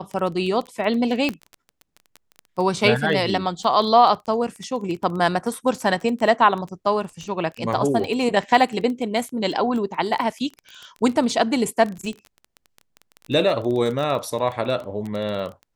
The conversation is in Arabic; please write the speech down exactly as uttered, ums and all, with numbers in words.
فرضيات في علم الغيب. هو ما شايف ان لما عادي. ان شاء الله اتطور في شغلي، طب ما ما تصبر سنتين ثلاثة على ما تتطور في شغلك؟ ما انت اصلا ايه هو اللي يدخلك لبنت الناس من الاول وتعلقها فيك وانت مش قد الاستاب دي؟ لا لا هو ما بصراحة لا هم